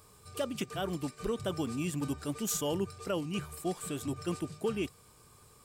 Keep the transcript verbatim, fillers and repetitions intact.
que abdicaram do protagonismo do canto solo para unir forças no canto coletivo.